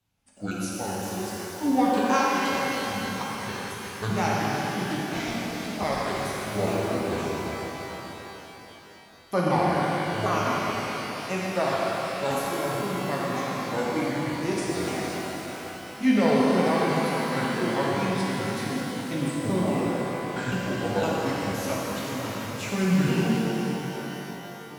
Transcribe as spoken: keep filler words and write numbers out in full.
Great sponsors who want to advertise on the podcast, but not get paid to keep the podcast running. Phenomenal, Donnie. In fact, that's what I'm doing about this business. You know, when I was in our institute to inform people about the concept of trending.